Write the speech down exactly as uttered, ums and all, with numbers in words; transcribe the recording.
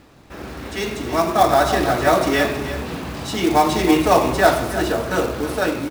经警方到达现场了解，系黄姓民众驾驶自小客不慎